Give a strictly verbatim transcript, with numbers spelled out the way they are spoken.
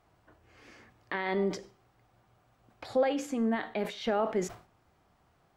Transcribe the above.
And placing that F sharp is